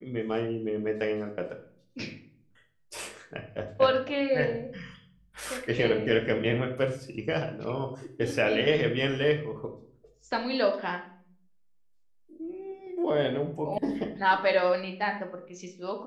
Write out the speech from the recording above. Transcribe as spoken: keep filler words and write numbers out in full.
me, ma- y me metan en Alcatraz. Porque, Que yo no quiero porque que alguien me persiga, no, que se aleje bien lejos. está muy loca. Mm, Bueno, un Oh, poquito. no, pero ni tanto, porque si estuvo